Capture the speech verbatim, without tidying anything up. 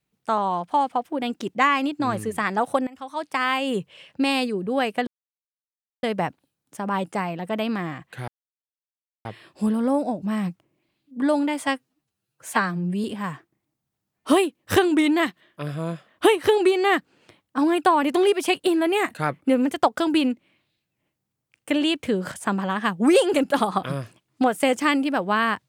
ต่อพ่อพอพูดอังกฤษได้นิดหน่อยสื่อสารแล้วคนนั้นเขาเข้าใจแม่อยู่ด้วยก็เลยแบบสบายใจแล้วก็ได้มาครับครับโหเราโล่งอกมากลงได้สักสามวิค่ะเฮ้ยเครื่องบินน่ะอ่าฮะเฮ้ยเครื่องบินน่ะเอาไงต่อดิต้องรีบไปเช็คอินแล้วเนี่ยเดี๋ยวมันจะตกเครื่องบินก็รีบถือสัมภาระค่ะวิ่งกันต่อหมดเซสชั่นที่แบบว่า